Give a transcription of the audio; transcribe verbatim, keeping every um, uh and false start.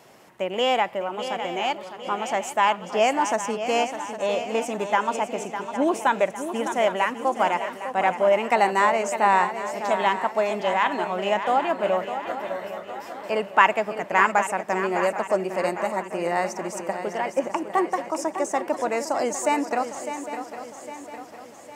cartelera que vamos a tener, vamos a estar llenos, así que eh, les invitamos a que si gustan vestirse de blanco para, para poder encalanar esta noche blanca pueden llegar, no es obligatorio, pero el Parque Cocatrán va a estar también abierto con diferentes actividades turísticas culturales. Hay tantas cosas que hacer que por eso el centro